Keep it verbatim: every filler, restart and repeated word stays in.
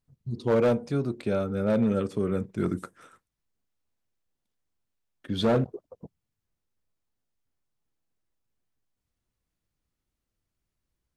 Torrent diyorduk ya. Neler neler torrent diyorduk. Güzel.